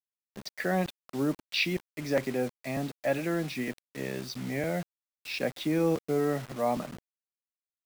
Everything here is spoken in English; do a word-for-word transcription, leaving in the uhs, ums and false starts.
Its current group chief executive and editor-in-chief is Mir Shakil-ur-Rahman.